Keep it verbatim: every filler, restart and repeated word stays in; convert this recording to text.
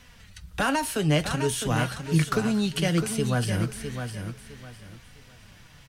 Par la fenêtre, le soir, il communiquait avec ses voisins.